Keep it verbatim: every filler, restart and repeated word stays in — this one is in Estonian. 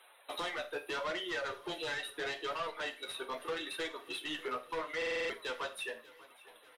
Toimetati Avarii Põhja-Eesti Regionaalhaiglasse kontrollisõidukis viibinud kolm meetrit ja patsienti.